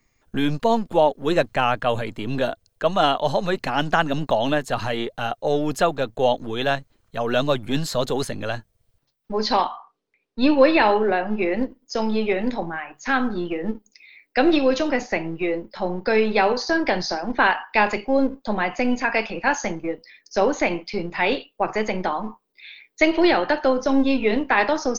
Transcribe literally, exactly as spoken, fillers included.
聯邦國會嘅架構係點嘅？咁啊，我可唔可以簡單咁講呢？就係誒，澳洲嘅國會咧，由兩個院所組成嘅咧。冇錯，議會有兩院，眾議院同埋參議院。咁議會中嘅成員同具有相近想法、價值觀同埋政策嘅其他成員組成團體或者政黨。政府由得到眾議院大多數